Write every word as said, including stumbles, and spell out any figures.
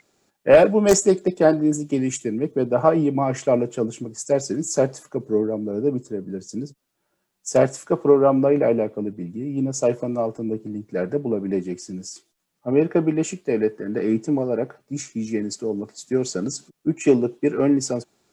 Eğer bu meslekte kendinizi geliştirmek ve daha iyi maaşlarla çalışmak isterseniz sertifika programları da bitirebilirsiniz. Sertifika programlarıyla alakalı bilgiyi yine sayfanın altındaki linklerde bulabileceksiniz. Amerika Birleşik Devletleri'nde eğitim alarak diş hijyenisti olmak istiyorsanız üç yıllık bir ön lisans